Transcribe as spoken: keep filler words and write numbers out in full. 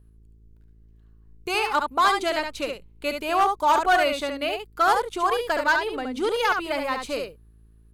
તે અપમાનજનક છે કે તેઓ કોર્પોરેશનને કરચોરી કરવાની મંજૂરી આપી રહ્યા છે.